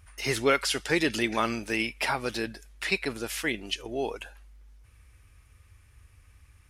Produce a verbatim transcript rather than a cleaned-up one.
His works repeatedly won the coveted Pick of the Fringe award.